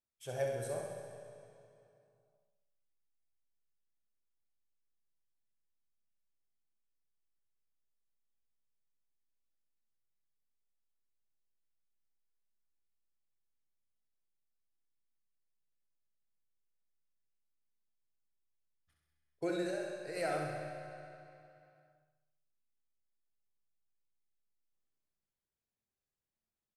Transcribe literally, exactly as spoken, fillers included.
مش هحب صح؟ كل ده ايه يا عم؟